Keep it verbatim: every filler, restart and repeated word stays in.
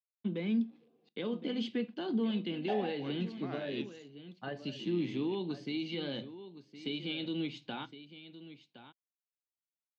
também é o telespectador, entendeu? É a Pô, gente que vai demais. assistir o E jogo, seja seja indo no estádio